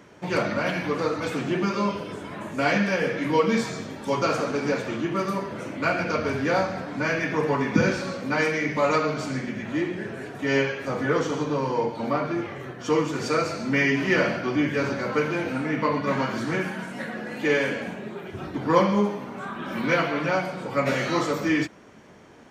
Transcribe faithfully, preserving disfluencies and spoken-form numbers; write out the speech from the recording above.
Να είναι κοντά μέσα στο γήπεδο, να είναι οι γονείς κοντά στα παιδιά στο γήπεδο, να είναι τα παιδιά, να είναι οι προπονητές, να είναι οι παράγοντες στη διοικητική και θα αφιερώσω αυτό το κομμάτι σε όλους εσάς με υγεία το δύο χιλιάδες δεκαπέντε, να μην υπάρχουν τραυματισμοί και του χρόνου, η νέα χρονιά, ο Χαναϊκός αυτή